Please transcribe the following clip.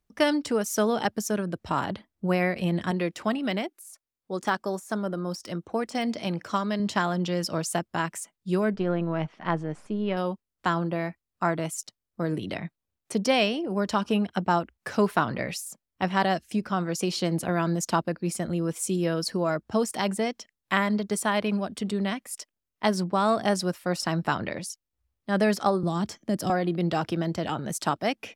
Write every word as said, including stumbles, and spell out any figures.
Welcome to a solo episode of the pod, where in under twenty minutes, we'll tackle some of the most important and common challenges or setbacks you're dealing with as a C E O, founder, artist, or leader. Today, we're talking about co-founders. I've had a few conversations around this topic recently with C E Os who are post-exit and deciding what to do next, as well as with first-time founders. Now, there's a lot that's already been documented on this topic,